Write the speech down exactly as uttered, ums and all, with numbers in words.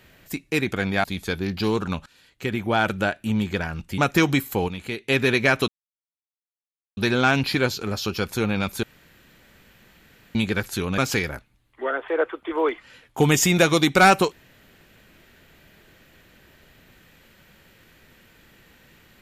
E riprendiamo la notizia del giorno che riguarda i migranti. Matteo Biffoni, che è delegato dell'Anciras, l'Associazione Nazionale di Migrazione. Buonasera. Buonasera a tutti voi. Come sindaco di Prato